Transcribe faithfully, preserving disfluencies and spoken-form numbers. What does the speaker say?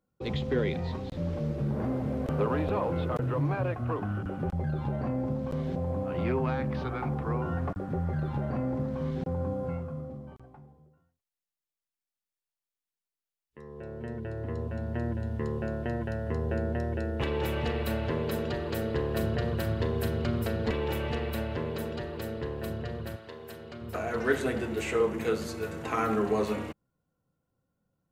experiences. The results are dramatic proof. Are you accident proof? I originally did the show because at the time there wasn't